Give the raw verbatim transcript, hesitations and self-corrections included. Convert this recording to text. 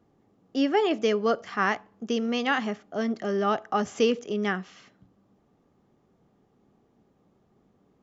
Even if they worked hard, they may not have earned a lot or saved enough.